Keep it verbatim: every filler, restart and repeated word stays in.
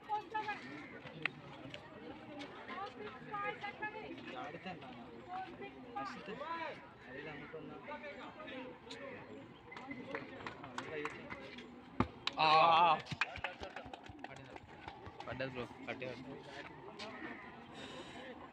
పడ్డది బ్రో కట్టే